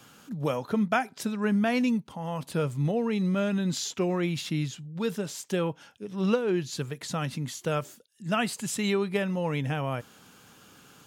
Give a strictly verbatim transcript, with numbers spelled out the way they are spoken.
Welcome back to the remaining part of Maureen Murnan's story. She's with us still. Loads of exciting stuff. Nice to see you again, Maureen. How are you?